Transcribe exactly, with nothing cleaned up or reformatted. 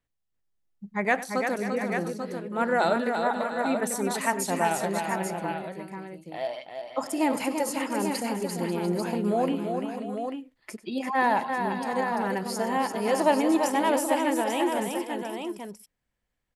حاجات خطر جدا. مرة أقول لك رأيي بس مش حادثة بقى، أقول لك عملت إيه. أختي كانت بتحب تسرح مع نفسها جدا، يعني نروح المول تلاقيها معترضة مع نفسها. هي أصغر مني بسنة، بس إحنا زمان كانت